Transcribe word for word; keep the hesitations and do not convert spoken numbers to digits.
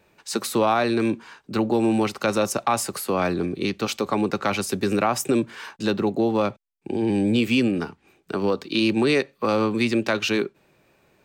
сексуальным, другому может казаться асексуальным. И то, что кому-то кажется безнравственным, для другого невинно. Вот. И мы э, видим также